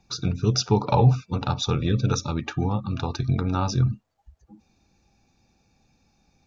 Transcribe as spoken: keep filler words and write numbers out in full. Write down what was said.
in Würzburg auf und absolvierte das Abitur am dortigen Gymnasium.